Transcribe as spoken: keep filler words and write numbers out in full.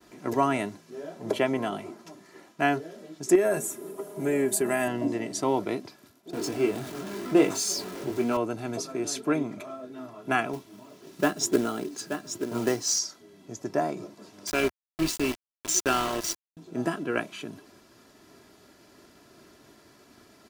Orion and Gemini. Now, as the Earth moves around in its orbit, so it's here, this will be Northern Hemisphere spring. Now, that's the night, that's the night, and this is the day. So we see stars in that direction.